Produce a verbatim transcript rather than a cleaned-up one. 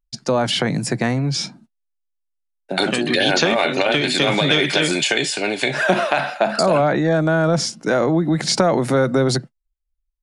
dive straight into games. Oh, do, yeah, no, I'm glad if you don't want any pleasantries or anything. Oh, uh, yeah, no, that's uh, we we could start with. Uh, there was a